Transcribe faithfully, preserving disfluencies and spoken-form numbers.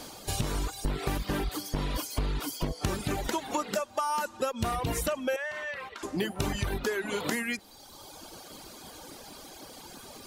துப்புதபாத மாம்சமே நீ உயிர் தெழுவிழி